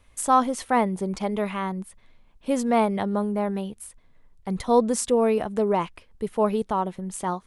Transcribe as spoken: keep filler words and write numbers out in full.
saw his friends in tender hands, his men among their mates, and told the story of the wreck before he thought of himself.